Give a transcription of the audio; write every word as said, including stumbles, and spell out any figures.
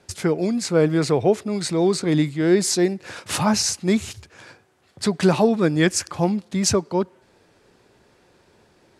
für uns, weil wir so hoffnungslos religiös sind, fast nicht zu glauben, jetzt kommt dieser Gott